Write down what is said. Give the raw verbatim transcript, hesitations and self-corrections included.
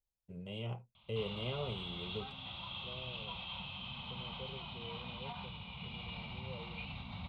Nea, eh, Neo y Luke. Claro, yo me acuerdo que una vez con, con unos amigos habíamos